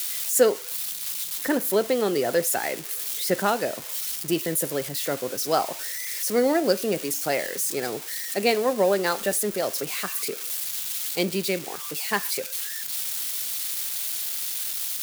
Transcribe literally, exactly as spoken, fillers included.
So, kind of flipping on the other side, Chicago defensively has struggled as well. So when we're looking at these players, you know, again, we're rolling out Justin Fields. We have to. And D J Moore. We have to.